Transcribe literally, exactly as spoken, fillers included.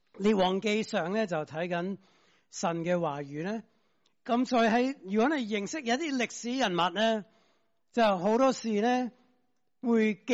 列王記上咧就睇緊神嘅話語咧。咁所以喺如果你認識有啲歷史人物咧，就好多時咧會記